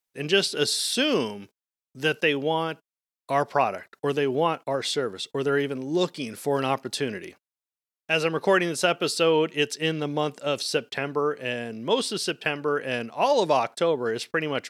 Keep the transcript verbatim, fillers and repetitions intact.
and just assume that they want our product or they want our service or they're even looking for an opportunity. As I'm recording this episode, it's in the month of September, and most of September and all of October is pretty much